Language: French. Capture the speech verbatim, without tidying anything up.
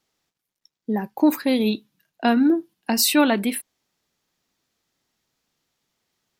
La confrérie Hum assure la défense.